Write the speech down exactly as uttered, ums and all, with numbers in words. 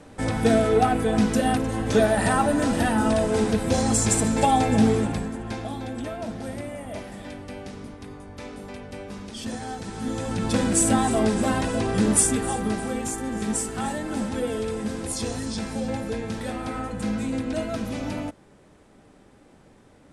The life and death, the heaven and hell, the forces are following on your way. Share the good, turn the side of life, you'll see how the wasteland is hiding away. It's changing for the garden in the blue.